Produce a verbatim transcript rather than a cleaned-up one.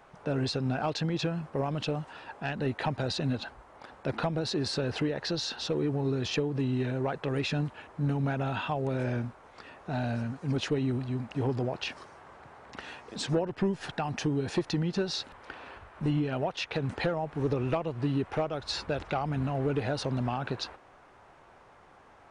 There is an altimeter, barometer and a compass in it. The compass is uh, three axis, so it will uh, show the uh, right direction no matter how uh, uh, in which way you, you, you hold the watch. It's waterproof down to uh, fifty meters. The uh, watch can pair up with a lot of the products that Garmin already has on the market.